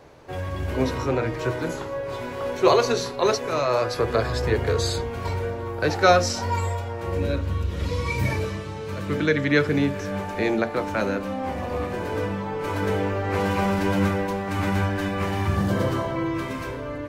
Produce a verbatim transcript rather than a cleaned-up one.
Kom ons gaan na die trip toe. So alles is alles kas wat weggesteek is. Yskas. Ek hoop julle die video geniet en lekker dag verder.